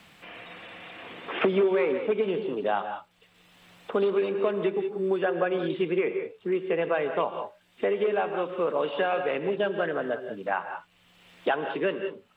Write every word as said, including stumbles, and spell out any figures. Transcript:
브이오에이 세계뉴스입니다. 토니 블링컨 미국 국무장관이 이십일일 스위스 제네바에서 세르게이 라브로프 러시아 외무장관을 만났습니다. 양측은